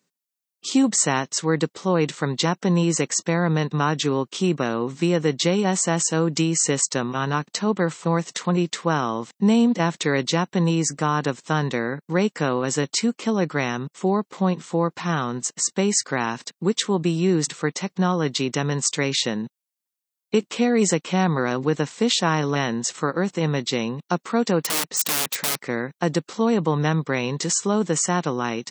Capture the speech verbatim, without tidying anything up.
CubeSats were deployed from Japanese experiment module Kibo via the J S S O D system on October fourth twenty twelve. Named after a Japanese god of thunder, Reiko is a two kilogram (four point four pounds) spacecraft, which will be used for technology demonstration. It carries a camera with a fisheye lens for Earth imaging, a prototype star tracker, a deployable membrane to slow the satellite,